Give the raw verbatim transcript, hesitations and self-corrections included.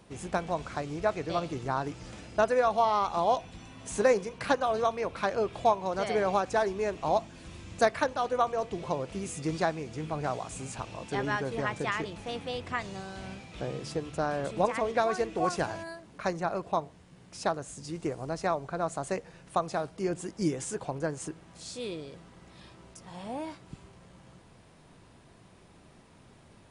你是单矿开，你一定要给对方一点压力。那这边的话，哦，石磊已经看到了对方没有开二矿哦，那这边的话，家里面哦。 在看到对方没有堵口的第一时间，家里面已经放下瓦斯场了。要不要去他家里飞飞看呢？对，现在王虫应该会先躲起来，看一下二矿下的时机点哦。那现在我们看到萨塞放下的第二只也是狂战士。是，哎，